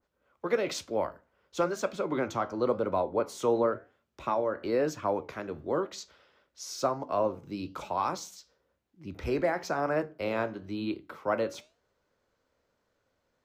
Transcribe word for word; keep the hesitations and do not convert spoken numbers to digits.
We're going to explore. So in this episode, we're going to talk a little bit about what solar power is, how it kind of works, some of the costs, the paybacks on it, and the credits.